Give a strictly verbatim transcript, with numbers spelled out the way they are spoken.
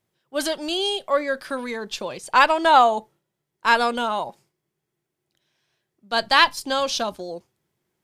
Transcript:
Was it me or your career choice? I don't know. I don't know. But that snow shovel